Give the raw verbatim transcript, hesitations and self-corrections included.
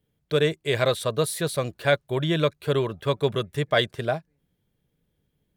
ତ୍ବରେ ଏହାର ସଦସ୍ୟ ସଂଖ୍ୟା କୋଡ଼ିଏ ଲକ୍ଷରୁ ଊର୍ଦ୍ଧ୍ବକୁ ବୃଦ୍ଧି ପାଇଥିଲା ।